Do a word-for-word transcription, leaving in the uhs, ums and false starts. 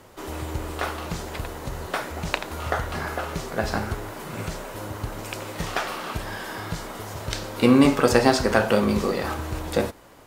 Pada sana. Ini prosesnya sekitar dua minggu ya.